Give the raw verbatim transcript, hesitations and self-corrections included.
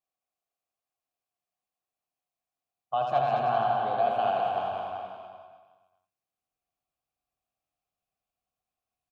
เพราะฉะนั้นเดี๋ยวได้สาร